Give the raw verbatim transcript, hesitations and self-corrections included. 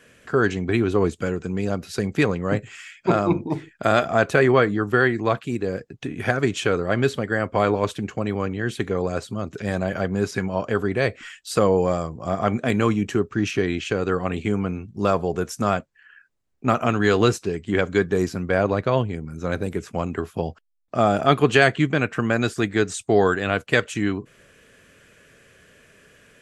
encouraging, but he was always better than me. I have the same feeling, right? Um, uh, I tell you what, you're very lucky to, to have each other. I miss my grandpa. I lost him twenty-one years ago last month, and I, I miss him all every day. So uh, I, I know you two appreciate each other on a human level. That's not not unrealistic. You have good days and bad, like all humans, and I think it's wonderful. Uh, Uncle Jack, you've been a tremendously good sport, and I've kept you